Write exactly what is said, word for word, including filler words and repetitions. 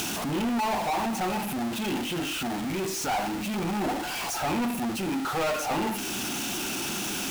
明毛黄层腐菌是属于伞菌目层腐菌科层